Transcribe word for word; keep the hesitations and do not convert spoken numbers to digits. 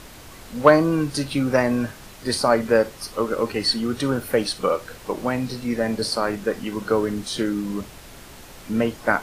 when did you then decide that, okay, okay, so you were doing Facebook, but when did you then decide that you were going to make that